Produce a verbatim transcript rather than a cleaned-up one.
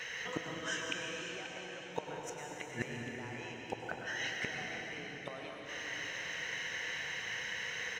que ella en los comerciantes de la época, claramente Victoria